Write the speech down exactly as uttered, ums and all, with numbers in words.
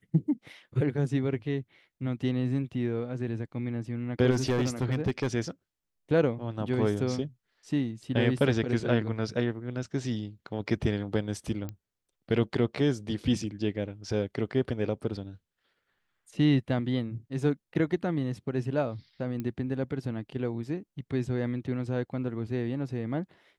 o algo así, porque no tiene sentido hacer esa combinación. Una Pero cosa es sí ha para una visto cosa. gente que hace eso Claro, o no ha yo he podido, visto, ¿sí? sí, sí A lo mí he me visto, parece que es- parece hay algo. algunas, hay algunas que sí, como que tienen un buen estilo, pero creo que es difícil llegar, o sea, creo que depende de la persona. Sí, también. Eso creo que también es por ese lado. También depende de la persona que lo use y pues obviamente uno sabe cuando algo se ve bien o se ve mal